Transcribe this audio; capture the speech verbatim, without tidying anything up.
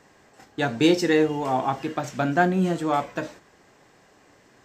या बेच रहे हो, आपके पास बंदा नहीं है जो आप तक